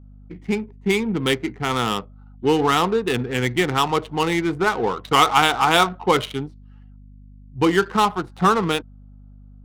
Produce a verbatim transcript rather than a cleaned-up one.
team to make it kind of well-rounded? And, and again, how much money does that work? So I, I have questions. But your conference tournament